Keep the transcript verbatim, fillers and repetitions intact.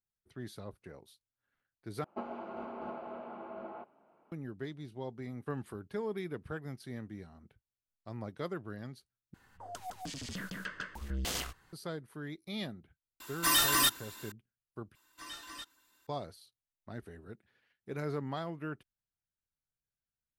three soft gels. Designed in your baby's well-being from fertility to pregnancy and beyond. Unlike other brands, pesticide-free and third-party tested for plus, my favorite, it has a milder